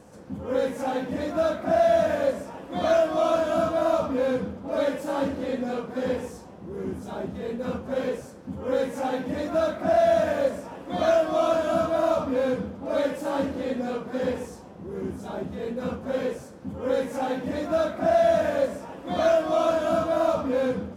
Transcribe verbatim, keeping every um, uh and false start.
We're taking the piss. We're one of them. We're taking the piss. We're taking the piss. We're taking the piss. We're one of them. We're taking the piss. We're taking the piss. We're taking the piss. We're one of them.